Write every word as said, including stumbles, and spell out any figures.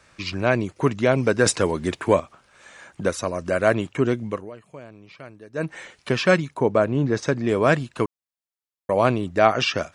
ژنانی کوردیان بەدەستەوە گرتووە. دەسەڵاتدارانی تورک بڕوای خۆیان نیشان دەدەن کە شاری کۆبانی لەسەر لێواری کەوتەڕەوانی داعشە.